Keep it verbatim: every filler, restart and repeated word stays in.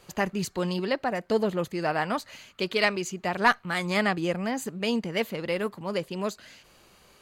estar disponible para todos los ciudadanos que quieran visitarla mañana viernes veinte de febrero, como decimos,